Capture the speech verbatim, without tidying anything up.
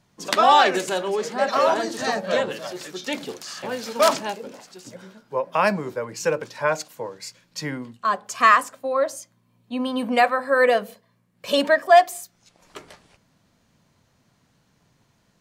Why does that always happen? I just don't get it. It's ridiculous. Why does it always happen? It's just... Well, I move that we set up a task force to... A task force? You mean you've never heard of paper clips?